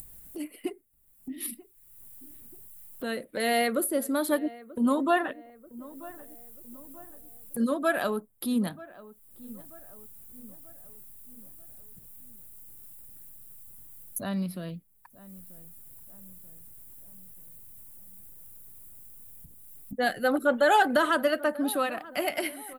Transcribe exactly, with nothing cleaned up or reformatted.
طيب آه بصي، اسمها شجرة صنوبر. صنوبر او الكينا. اسألني سؤال. ده ده مخدرات ده حضرتك، مش ورق.